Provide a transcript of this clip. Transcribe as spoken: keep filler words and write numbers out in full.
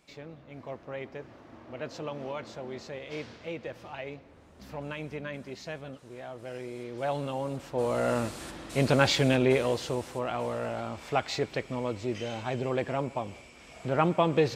Incorporated, but that's a long word, so we say eight F I. From nineteen ninety-seven, we are very well known for internationally also for our uh, flagship technology, the hydraulic ram pump. The ram pump is